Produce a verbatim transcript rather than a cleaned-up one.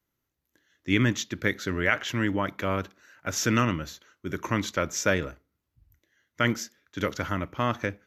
The image depicts a reactionary white guard as synonymous with the Kronstadt sailor. Thanks to Doctor Hannah Parker